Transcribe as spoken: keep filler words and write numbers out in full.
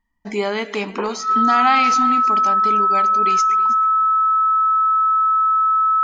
cantidad de templos, Nara es un importante lugar turístico.